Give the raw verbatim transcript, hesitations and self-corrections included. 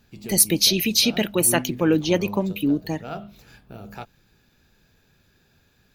specifici per questa tipologia di computer.